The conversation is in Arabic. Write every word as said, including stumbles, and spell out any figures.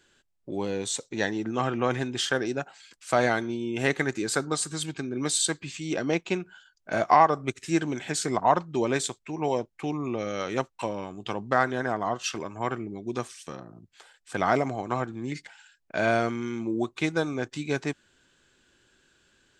ويعني النهر اللي هو الهند الشرقي ده. فيعني هي كانت قياسات بس تثبت ان الميسيسيبي فيه اماكن آه، اعرض بكتير من حيث العرض وليس الطول. هو الطول آه، يبقى متربعا يعني على عرش الانهار اللي موجوده في في العالم، هو نهر النيل. آم، وكده النتيجه